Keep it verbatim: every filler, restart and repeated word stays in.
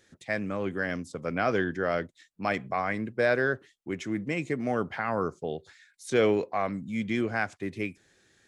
ten milligrams of another drug might bind better, which would make it more powerful. So um, you do have to take